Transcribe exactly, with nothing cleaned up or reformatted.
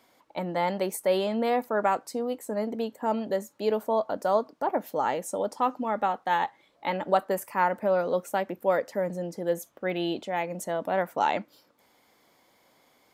And then they stay in there for about two weeks and then they become this beautiful adult butterfly. So we'll talk more about that and what this caterpillar looks like before it turns into this pretty dragon tail butterfly.